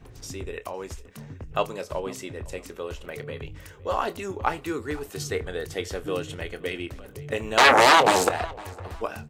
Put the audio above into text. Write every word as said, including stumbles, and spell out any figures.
see that it always, helping us always see that it takes a village to make a baby. Well, I do, I do agree with the statement that it takes a village to make a baby, and no one is that. What?